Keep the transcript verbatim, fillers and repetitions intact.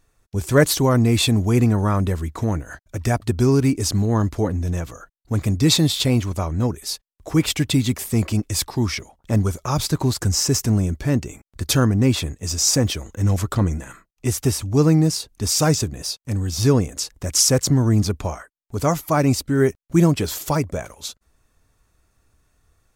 With threats to our nation waiting around every corner, adaptability is more important than ever. When conditions change without notice, quick strategic thinking is crucial. And with obstacles consistently impending, determination is essential in overcoming them. It's this willingness, decisiveness, and resilience that sets Marines apart. With our fighting spirit, we don't just fight battles.